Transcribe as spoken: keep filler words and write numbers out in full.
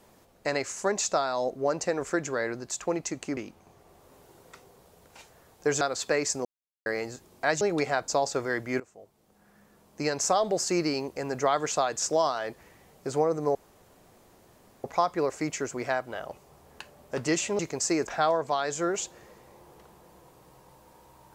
and a French style one ten refrigerator that's twenty-two cubic feet. There's not a space in the area. As we have, it's also very beautiful. The ensemble seating in the driver's side slide is one of the more popular features we have now. Additionally, you can see it's power visors